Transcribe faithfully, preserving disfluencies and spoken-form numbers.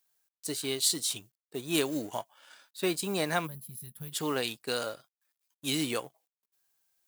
这些事情的业务、哦、所以今年他们其实推出了一个一日游，